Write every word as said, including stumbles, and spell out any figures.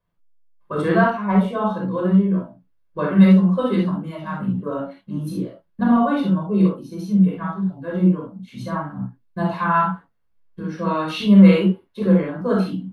我觉得它还需要很多的这种，我认为从科学层面上的一个理解。那么为什么会有一些性别上不同的这种取向呢？那它就是说是因为这个人个体